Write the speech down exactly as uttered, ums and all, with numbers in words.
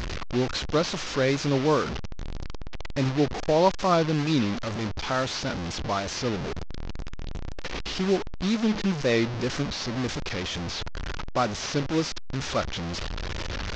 will express a phrase in a word, and will qualify the meaning of the entire sentence by a syllable. He will even convey different significations by the simplest inflections